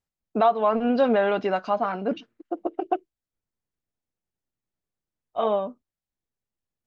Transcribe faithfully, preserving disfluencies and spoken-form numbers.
나도 완전 멜로디다. 가사 안 들어. 어.